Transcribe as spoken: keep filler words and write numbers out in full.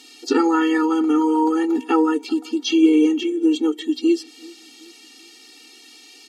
It's L I L M O O N L I T T G A N G. There's no two T's.